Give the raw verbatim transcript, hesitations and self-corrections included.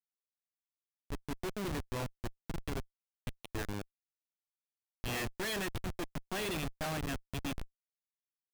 And granted, people complaining and telling them